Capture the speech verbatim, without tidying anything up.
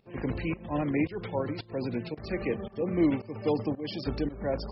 to compete on a major party's presidential ticket. The move fulfills the wishes of Democrats